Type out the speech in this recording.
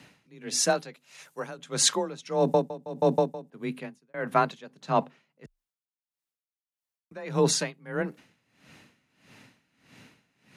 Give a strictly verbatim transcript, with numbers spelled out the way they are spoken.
Leaders Celtic were held to a scoreless draw the weekend, so their advantage at the top is they host Saint Mirren.